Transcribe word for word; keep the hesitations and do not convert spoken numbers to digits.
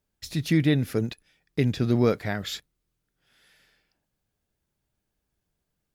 destitute infant into the workhouse.